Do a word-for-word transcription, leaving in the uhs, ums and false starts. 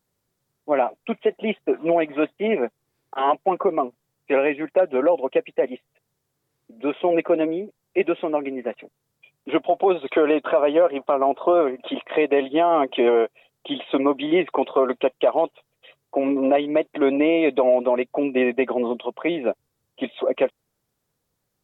Voilà, toute cette liste non exhaustive a un point commun, c'est le résultat de l'ordre capitaliste, de son économie et de son organisation. Je propose que les travailleurs ils parlent entre eux, qu'ils créent des liens, que, qu'ils se mobilisent contre le C A C quarante, qu'on aille mettre le nez dans, dans les comptes des, des grandes entreprises, qu'ils soient, qu'elles